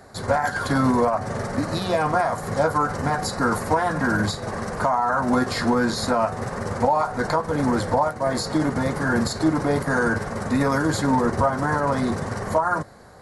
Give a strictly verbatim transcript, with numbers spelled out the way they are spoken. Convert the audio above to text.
Back to uh, the E M F, Everett Metzger Flanders car, which was uh, bought, the company was bought by Studebaker and Studebaker dealers who were primarily farm